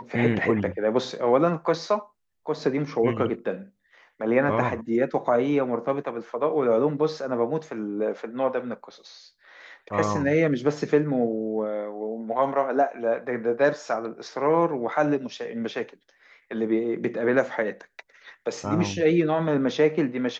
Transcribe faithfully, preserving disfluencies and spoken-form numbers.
في امم حتة قول حتة لي. كده. بص، أولا القصة القصة دي مشوقة امم جدا، مليانة اه. تحديات واقعية مرتبطة بالفضاء والعلوم. بص أنا بموت في ال- في النوع ده من القصص. بتحس إن اه. هي مش بس فيلم و- ومغامرة، لا لا، ده, ده درس على الإصرار وحل المشا- المشاكل اللي بي- بتقابلها في حياتك. بس دي مش اه. أي نوع من المشاكل، دي